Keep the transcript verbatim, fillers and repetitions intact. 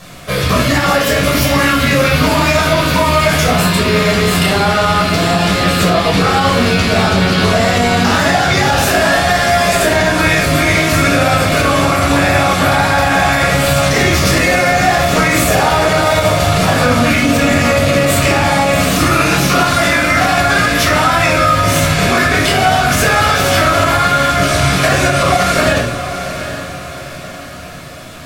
But now I take the form, I'm feeling who I am before. Trust is coming, it's all rolling down the way. I have your say, stand with me through the storm will rise. Each tear, every sorrow, every day skies. Through the fire and the trials, we become so strong. As a